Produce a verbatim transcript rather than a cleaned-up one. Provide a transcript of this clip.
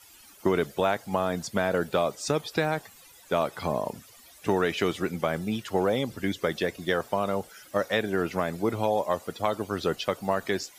Go to black minds matter dot substack dot com. Touré Show is written by me, Touré, and produced by Jackie Garofano. Our editor is Ryan Woodhull. Our photographers are Chuck Marcus